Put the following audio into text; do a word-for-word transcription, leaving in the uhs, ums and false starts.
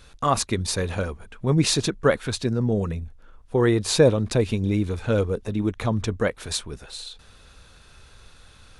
"Ask him," said Herbert, "when we sit at breakfast in the morning," for he had said on taking leave of Herbert that he would come to breakfast with us.